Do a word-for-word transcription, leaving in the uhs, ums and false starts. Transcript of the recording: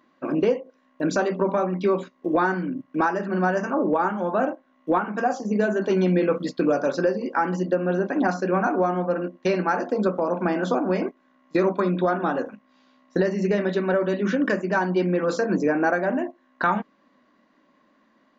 እንዴት ለምሳሌ probability of one ማለት ምን ማለት ነው one over one plus እዚህ ጋር nine የሚለው distilled water ስለዚህ አንድ ሲደመር nine ten ይሆናል one over ten ማለት ten to the power of minus one ወይም zero point one ማለት ነው ስለዚህ እዚህ ጋር የመጀመሪያው dilution ከዚህ ጋር አንድ የሚል ወሰድን እዚህ ጋር እናረጋለን ካሁን